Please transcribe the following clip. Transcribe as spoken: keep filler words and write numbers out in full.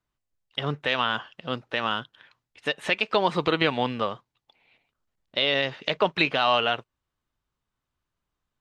Es un tema, es un tema. Sé, sé que es como su propio mundo. Es, es complicado hablar.